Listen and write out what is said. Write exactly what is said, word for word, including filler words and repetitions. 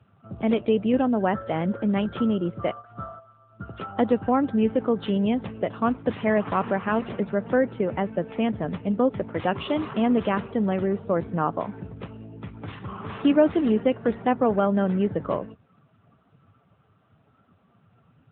and it debuted on the West End in nineteen eighty-six. A deformed musical genius that haunts the Paris Opera House is referred to as the Phantom in both the production and the Gaston Leroux source novel. He wrote the music for several well-known musicals,